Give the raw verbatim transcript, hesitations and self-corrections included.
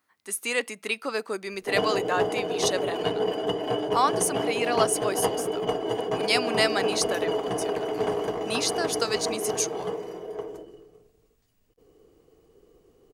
testirati trikove koji bi mi trebali dati više vremena. A onda sam kreirala svoj sustav. U njemu nema ništa revolucionarno. Ništa što već nisi čuo.